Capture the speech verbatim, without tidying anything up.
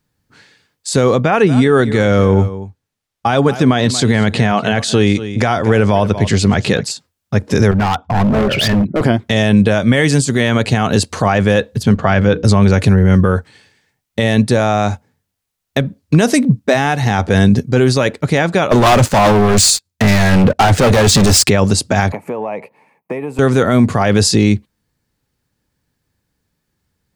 So about a year ago, I went through my Instagram account and actually got rid of all the pictures of my kids. Like they're not on there. And, okay. And uh, Mary's Instagram account is private. It's been private as long as I can remember. And, uh, and nothing bad happened, but it was like, okay, I've got a lot of followers and I feel like I just need to scale this back. I feel like they deserve their own privacy.